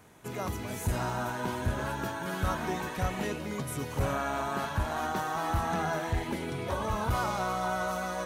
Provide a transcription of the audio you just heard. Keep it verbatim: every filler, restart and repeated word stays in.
God's my side, nothing can make me to cry.